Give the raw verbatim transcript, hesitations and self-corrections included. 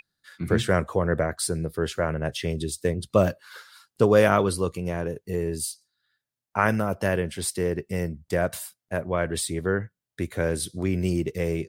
mm-hmm. first round cornerbacks in the first round, and that changes things. But the way I was looking at it is I'm not that interested in depth at wide receiver because we need a